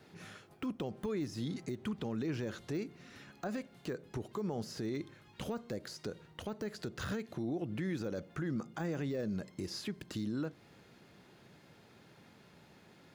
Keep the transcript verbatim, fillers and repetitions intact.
tout en poésie et tout en légèreté, avec, pour commencer, trois textes, trois textes très courts, dus à la plume aérienne et subtile,